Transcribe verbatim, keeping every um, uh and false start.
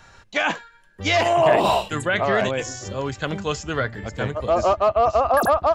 Yeah. Yeah. Oh. The record. Right. Oh, he's coming close to the record. He's okay. coming close. Uh, uh, uh, uh, uh, uh, uh.